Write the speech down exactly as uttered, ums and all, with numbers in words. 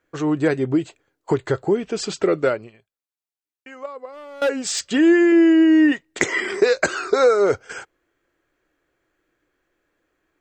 же у дяди быть хоть какое-то сострадание. Иловайский!